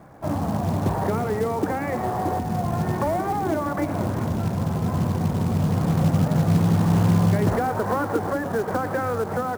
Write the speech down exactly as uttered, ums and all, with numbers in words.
Scott, are you okay? Oh, Army. Okay, Scott, the front suspension is tucked out of the truck.